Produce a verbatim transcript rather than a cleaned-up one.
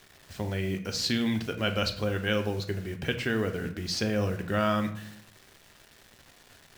definitely assumed that my best player available was going to be a pitcher, whether it be Sale or DeGrom.